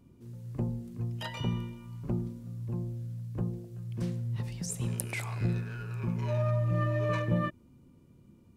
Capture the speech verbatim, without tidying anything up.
Have you seen the troll?